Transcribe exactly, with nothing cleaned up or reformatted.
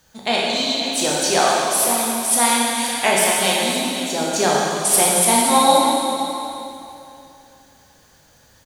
二一九九三三二三二一九九三三哦。